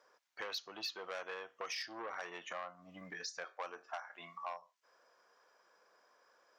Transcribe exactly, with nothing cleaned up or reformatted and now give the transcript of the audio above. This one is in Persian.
پرسپولیس ببره با شور و هیجان میریم به استقبال تحریم ها.